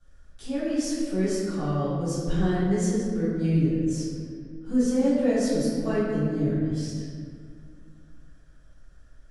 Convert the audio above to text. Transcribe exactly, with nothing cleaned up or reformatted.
Carrie's first call was upon Missus Bermudez, whose address was quite the nearest.